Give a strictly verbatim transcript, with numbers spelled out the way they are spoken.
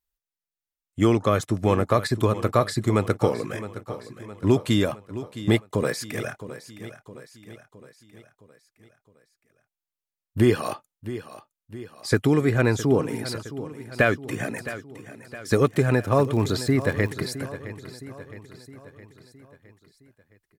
Julkaistu vuonna kaksituhattakaksikymmentäkolme. Lukija Mikko Leskelä. Viha. Se tulvi hänen suoniinsa, täytti hänet. Se otti hänet haltuunsa siitä hetkestä,